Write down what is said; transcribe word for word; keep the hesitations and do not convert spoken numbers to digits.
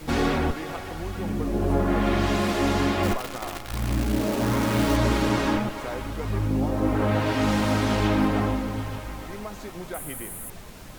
melihat pengunjung berkumpul di bazar. Saya juga berdoa di Masjid Mujahidin.